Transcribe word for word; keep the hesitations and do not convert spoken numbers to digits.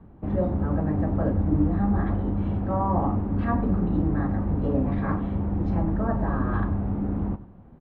เครือของเรากำลังจะเปิดภูวิลล่าใหม่ก็ถ้าเป็นคุณอิงมากับคุณเอนะคะดิฉันก็จะ